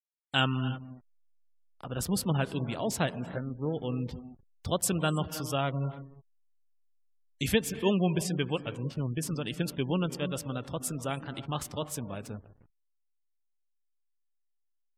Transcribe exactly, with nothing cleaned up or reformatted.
Ähm, aber das muss man halt irgendwie aushalten können so und trotzdem dann noch zu sagen, ich finde es irgendwo ein bisschen bewundernswert, also nicht nur ein bisschen, sondern ich finde es bewundernswert, dass man da trotzdem sagen kann, ich mache es trotzdem weiter.